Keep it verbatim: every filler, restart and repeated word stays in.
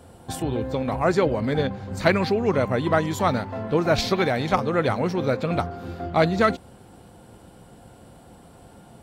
速度增长，而且我们的财政收入这块一般预算呢都是在十个点以上，都是两位数在增长，啊，你像。